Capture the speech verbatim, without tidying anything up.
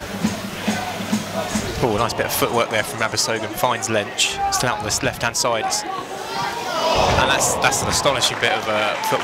Oh, nice bit of footwork there from Abisogun. Finds Lench. Still out on this left-hand side. It's, and that's that's an astonishing bit of uh, footwork.